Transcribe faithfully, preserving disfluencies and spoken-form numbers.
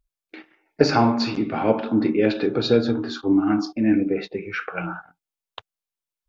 Es handelt sich überhaupt um die erste Übersetzung des Romans in eine westliche Sprache.